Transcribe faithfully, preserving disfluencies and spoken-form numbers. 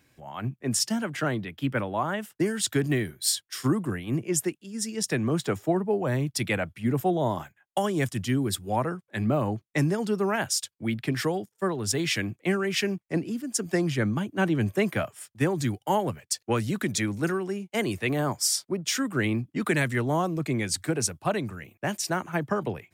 on, instead of trying to keep it alive, there's good news. TruGreen is the easiest and most affordable way to get a beautiful lawn. All you have to do is water and mow, and they'll do the rest. Weed control, fertilization, aeration, and even some things you might not even think of. They'll do all of it, while you can do literally anything else. With TruGreen, you can have your lawn looking as good as a putting green. That's not hyperbole.